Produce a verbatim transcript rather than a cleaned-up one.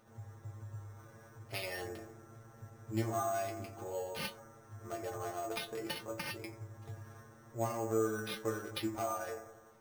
and nu I equals, am I going to run out of space? Let's see. one over square root of two pi